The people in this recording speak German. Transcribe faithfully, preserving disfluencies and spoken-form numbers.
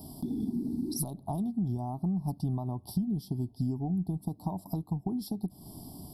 Seit einigen Jahren hat die mallorquinische Regierung den Verkauf alkoholischer Getränke